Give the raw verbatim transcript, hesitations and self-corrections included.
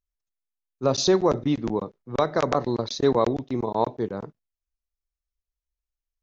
La seua vídua va acabar la seua última òpera